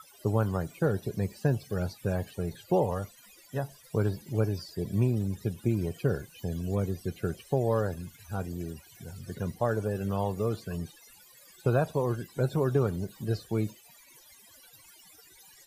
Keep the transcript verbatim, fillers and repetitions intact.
the One Right Church, it makes sense for us to actually explore yeah. what is what does it mean to be a church, and what is the church for, and how do you, you know, become part of it, and all of those things. So that's what we're that's what we're doing this week.